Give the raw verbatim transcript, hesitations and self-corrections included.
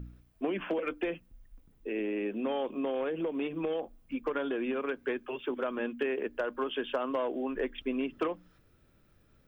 muy fuerte, eh, no, no es lo mismo, y con el debido respeto, seguramente estar procesando a un exministro